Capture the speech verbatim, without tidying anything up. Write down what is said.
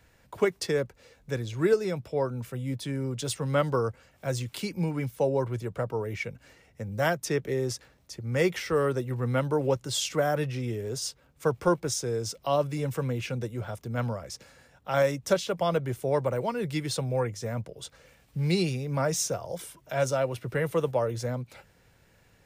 quick tip that is really important for you to just remember as you keep moving forward with your preparation. And that tip is to make sure that you remember what the strategy is for purposes of the information that you have to memorize. I touched upon it before, but I wanted to give you some more examples. Me, myself, as I was preparing for the bar exam,